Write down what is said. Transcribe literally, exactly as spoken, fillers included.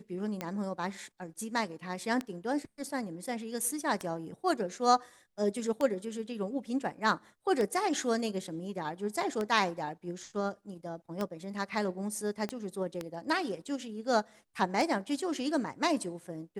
比如说你男朋友把耳机卖给他，实际上顶多是算你们算是一个私下交易，或者说呃就是或者就是这种物品转让，或者再说那个什么一点，就是再说大一点，比如说你的朋友本身他开了公司，他就是做这个的，那也就是一个坦白讲，这就是一个买卖纠纷，对